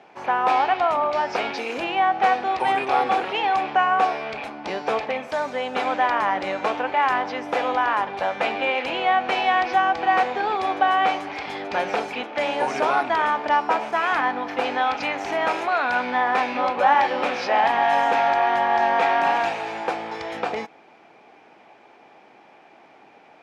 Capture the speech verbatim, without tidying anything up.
Essa hora boa, a gente ri até do vento no quintal. Eu tô pensando em me mudar, eu vou trocar de celular. Também queria viajar pra Dubai, mas o que tenho só dá pra passar no final de semana no Guarujá.